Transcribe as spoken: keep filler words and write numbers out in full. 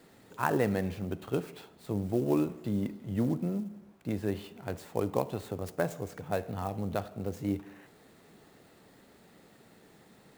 alle Menschen betrifft, sowohl die Juden, die sich als Volk Gottes für was Besseres gehalten haben und dachten, dass sie